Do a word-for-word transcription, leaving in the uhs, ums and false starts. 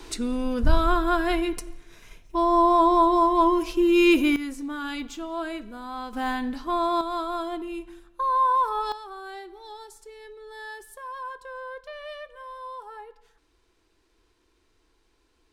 to light. Oh, he is my joy, love, and honey. I lost him last Saturday night.